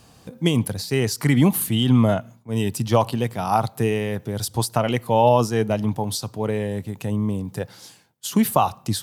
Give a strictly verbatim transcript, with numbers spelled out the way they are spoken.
Mentre se scrivi un film, quindi ti giochi le carte per spostare le cose, dargli un po' un sapore che, che hai in mente. Sui fatti,